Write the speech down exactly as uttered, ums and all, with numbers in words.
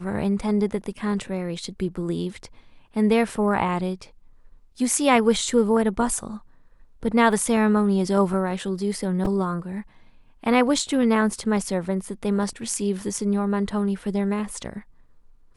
intended that the contrary should be believed, and therefore added, "You see I wish to avoid a bustle, but now the ceremony is over I shall do so no longer, and I wish to announce to my servants that they must receive the Signor Montoni for their master."